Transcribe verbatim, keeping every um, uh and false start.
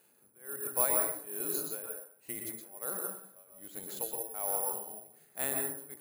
Their device is that heats water uh, using solar power only. And